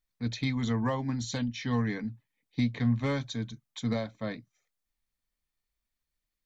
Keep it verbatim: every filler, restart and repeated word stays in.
that he was a Roman centurion, he converted to their faith.